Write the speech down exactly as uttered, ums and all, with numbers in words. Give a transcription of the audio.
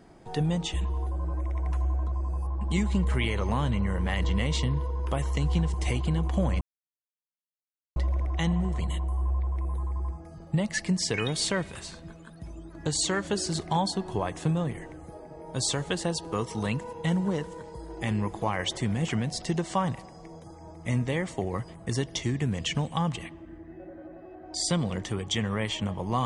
dimension. You can create a line in your imagination by thinking of taking a point and moving it. Next, consider a surface. A surface is also quite familiar. A surface has both length and width and requires two measurements to define it, and therefore is a two-dimensional object. Similar to a generation of a line,